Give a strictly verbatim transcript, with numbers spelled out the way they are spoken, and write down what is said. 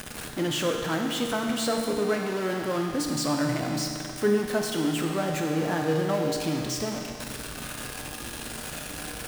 In a short time, she found herself with a regular and growing business on her hands, for new customers were gradually added and always came to stay.